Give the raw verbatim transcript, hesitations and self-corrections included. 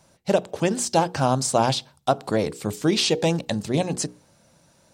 Hit up quince.com slash upgrade for free shipping and three hundred sixty